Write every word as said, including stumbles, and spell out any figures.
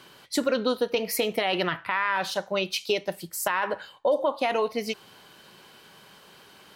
se o produto tem que ser entregue na caixa, com etiqueta fixada ou qualquer outra exigência.